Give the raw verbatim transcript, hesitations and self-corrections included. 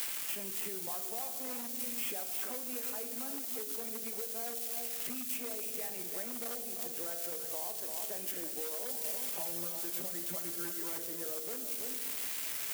To Mark Rossi, Chef Cody Heidman is going to be with us, P J Danny Rainbow, he's the director of golf at Century World, home of the twenty twenty-three U S Senior Open.